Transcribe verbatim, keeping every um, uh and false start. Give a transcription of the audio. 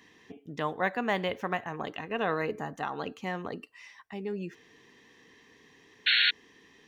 don't recommend it for my, I'm like, I gotta write that down. Like, Kim, like, I know you